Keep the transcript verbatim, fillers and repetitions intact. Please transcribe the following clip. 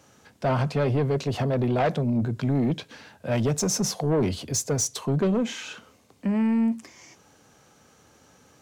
Da hat ja hier wirklich, haben ja die Leitungen geglüht. Äh, jetzt ist es ruhig. Ist das trügerisch? Mm.